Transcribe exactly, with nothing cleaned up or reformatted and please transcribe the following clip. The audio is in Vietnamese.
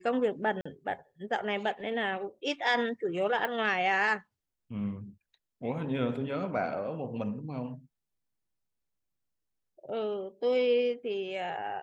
Công việc bận, bận dạo này bận nên là ít ăn, chủ yếu là ăn ngoài à. Ừ. Ủa hình như là tôi nhớ bà ở một mình đúng không? Ừ, tôi thì à,